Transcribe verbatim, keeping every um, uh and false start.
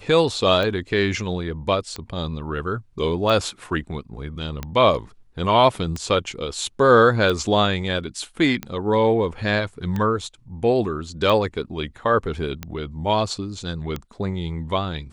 Hillside occasionally abuts upon the river, though less frequently than above, and often such a spur has lying at its feet a row of half-immersed boulders delicately carpeted with mosses and with clinging vines.